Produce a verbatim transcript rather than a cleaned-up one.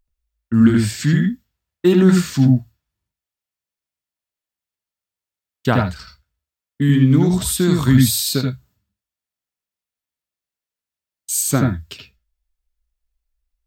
le fût et le fou. quatre. Une ours russe. cinq.